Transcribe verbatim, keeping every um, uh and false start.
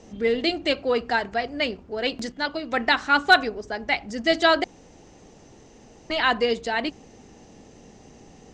building ते कोई कार्रवाई नहीं हो रही, जितना कोई वड्डा हादसा भी हो सकता है, जिससे चलते आदेश जारी